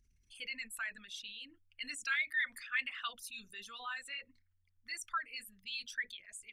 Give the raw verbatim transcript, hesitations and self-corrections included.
hidden inside the machine. And this diagram kind of helps you visualize it. This part is the trickiest.